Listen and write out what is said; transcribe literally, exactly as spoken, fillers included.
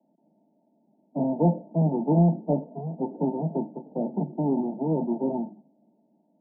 On reprend les démonstrations et présente cette situation télévisée à des amis.